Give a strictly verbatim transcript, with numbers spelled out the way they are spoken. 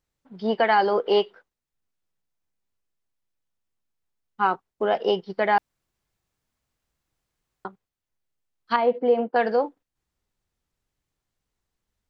घी का डालो एक। हाँ पूरा एक घी का डालो। हाई फ्लेम कर दो।